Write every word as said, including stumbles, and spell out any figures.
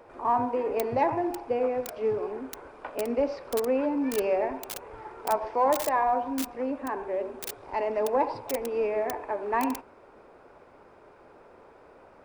On the eleventh day of June, in this Korean year of four thousand three hundred, and in the Western year of nineteen